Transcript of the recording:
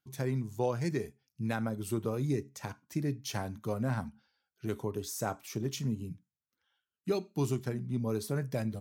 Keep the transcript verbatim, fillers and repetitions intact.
ترین واحد نمک زدایی تقطیر چندگانه هم رکوردش ثبت شده چی میگین؟ یا بزرگترین بیمارستان دندان